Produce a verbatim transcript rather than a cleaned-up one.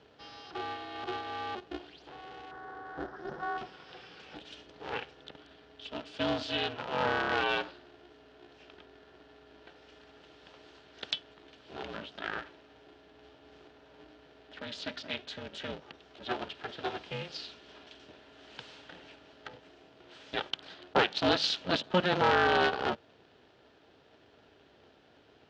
So it fills in our uh, numbers there. three six eight two two. Is that what's printed on the keys? Yeah. Right, so let's let's put in our uh,